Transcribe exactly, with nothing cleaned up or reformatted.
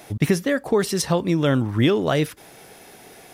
because their courses help me learn real life